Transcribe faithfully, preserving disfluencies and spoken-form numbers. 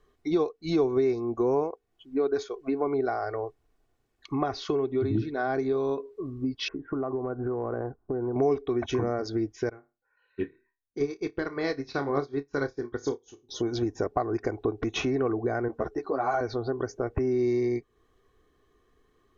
Io, io vengo, io adesso vivo a Milano, ma sono di Mhm. originario vici- sul Lago Maggiore, quindi molto vicino alla Svizzera. Sì. E, e per me, diciamo, la Svizzera è sempre, su, su- su- Svizzera, parlo di Canton Ticino, Lugano in particolare, sono sempre stati